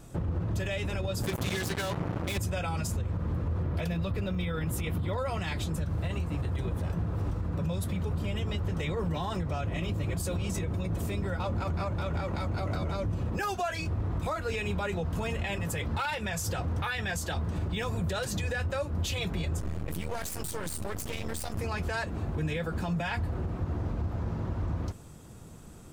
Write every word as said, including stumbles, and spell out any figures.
today than it was fifty years ago? Answer that honestly. And then look in the mirror and see if your own actions have anything to do with that. But most people can't admit that they were wrong about anything. It's so easy to point the finger out, out, out, out, out, out, out, out, out. Nobody, hardly anybody will point at and say, I messed up, I messed up. You know who does do that though? Champions. If you watch some sort of sports game or something like that, when they ever come back,